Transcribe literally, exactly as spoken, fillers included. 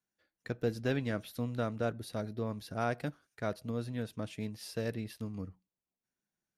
Kad pēc deviņām stundām darbu sāks Domes ēka, kāds noziņos mašīnas sērijas numuru.